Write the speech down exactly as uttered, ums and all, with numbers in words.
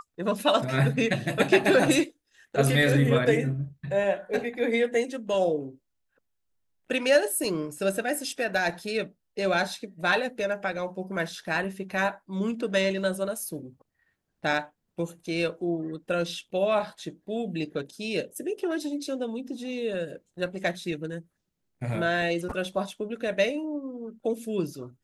E vamos falar o que, que o Rio, o que, que o Rio, o As que, que o meias Rio tem, Vivarina, né? é, o que, que o Rio tem de bom. Primeiro, assim, se você vai se hospedar aqui, eu acho que vale a pena pagar um pouco mais caro e ficar muito bem ali na Zona Sul, tá? Porque o transporte público aqui, se bem que hoje a gente anda muito de, de aplicativo, né? Aham. Mas o transporte público é bem confuso.